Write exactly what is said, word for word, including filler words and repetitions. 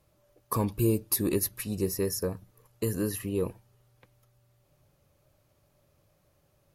Compared to its predecessor, Is This Real?